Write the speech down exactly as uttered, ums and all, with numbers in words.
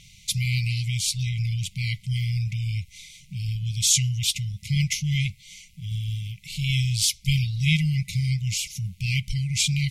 This man obviously, you know, his background uh, uh, with his service to our country. Uh, he has been a leader in Congress for bipartisan